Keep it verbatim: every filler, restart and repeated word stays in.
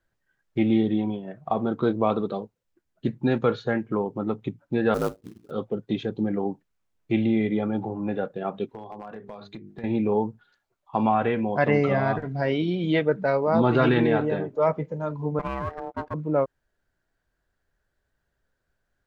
Hilly area में है। आप मेरे को एक बात बताओ, कितने परसेंट लोग, मतलब कितने ज्यादा अ, प्रतिशत में लोग हिली एरिया में घूमने जाते हैं? आप देखो हमारे पास कितने ही लोग हमारे अरे मौसम का यार भाई, ये बताओ, आप मजा हिली लेने आते एरिया में हैं। तो आप इतना घूम रहे हैं, कब बुलाओ।